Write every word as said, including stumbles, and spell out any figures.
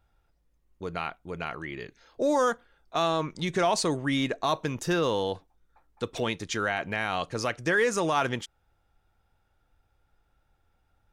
would not would not read it. Or um, you could also read up until the point that you're at now, because like there is a lot of interesting